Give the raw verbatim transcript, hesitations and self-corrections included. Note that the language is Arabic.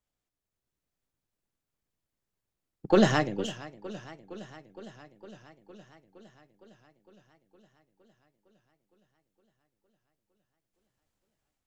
كل حاجة يا باشا.